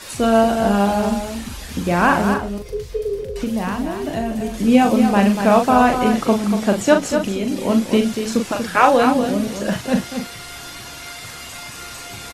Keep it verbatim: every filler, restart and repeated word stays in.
So, äh, ja, also viel lernen, äh, mit mir und meinem Körper in Kommunikation zu gehen und dem zu vertrauen und äh,